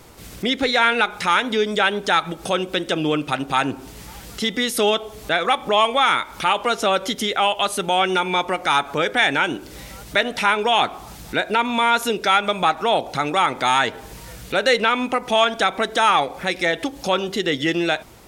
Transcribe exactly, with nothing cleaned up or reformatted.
มีพยานหลักฐานยืนยันจากบุคคลเป็นจำนวนพันๆที่พิสูจน์และรับรองว่าข่าวประเสริฐที่ที แอล ออสบอร์นนำมาประกาศเผยแพร่นั้นเป็นทางรอดและนำมาซึ่งการบำบัดโรคทางร่างกายและได้นำพระพรจากพระเจ้าให้แก่ทุกคนที่ได้ยินและ